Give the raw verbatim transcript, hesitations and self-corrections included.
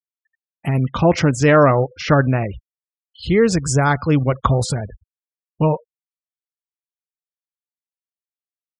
and Cultra Zero Chardonnay. Here's exactly what Cole said. Well,